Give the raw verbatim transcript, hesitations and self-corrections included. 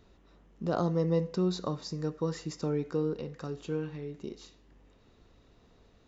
they are mementos of Singapore's historical and cultural heritage